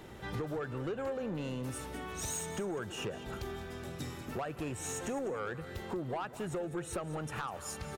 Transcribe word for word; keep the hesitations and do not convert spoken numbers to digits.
The word literally means stewardship, like a steward who watches over someone's house.